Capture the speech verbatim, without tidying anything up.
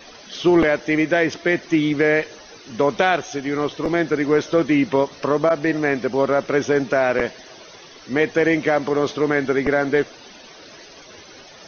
sulle attività ispettive, dotarsi di uno strumento di questo tipo probabilmente può rappresentare mettere in campo uno strumento di grande